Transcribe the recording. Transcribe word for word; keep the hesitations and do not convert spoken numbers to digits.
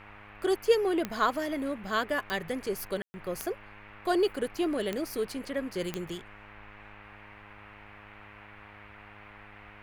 కృత్యములు భావాలను బాగా అర్థం చేసుకొనడం కోసం కొన్ని కృత్యములను సూచించడం జరిగింది.